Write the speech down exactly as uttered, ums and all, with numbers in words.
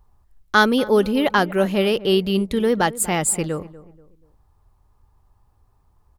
আমি অধীৰ আগ্ৰহেৰে এই দিনটোলৈ বাট চাই আছিলো।